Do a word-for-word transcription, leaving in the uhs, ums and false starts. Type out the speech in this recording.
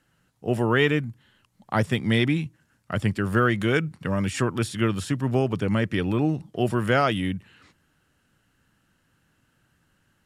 Overrated? I think maybe. I think they're very good. They're on the short list to go to the Super Bowl, but they might be a little overvalued.